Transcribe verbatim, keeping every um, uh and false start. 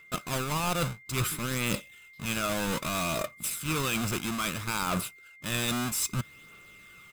a lot of different, you know, uh, feelings that you might have. And